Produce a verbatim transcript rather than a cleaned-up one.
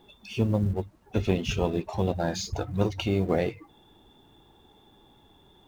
Humans would eventually colonize the Milky Way.